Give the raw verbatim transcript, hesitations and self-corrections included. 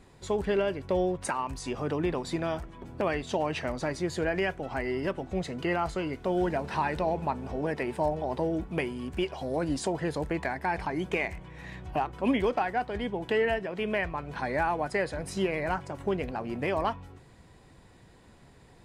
蘇 K 咧，亦都暫時去到呢度先啦。因為再詳細少少咧，呢一部係一部工程機啦，所以亦都有太多問號嘅地方，我都未必可以 showcase 咗俾大家睇嘅。係啦，咁如果大家對呢部機咧有啲咩問題啊，或者係想知嘅嘢啦，就歡迎留言俾我啦。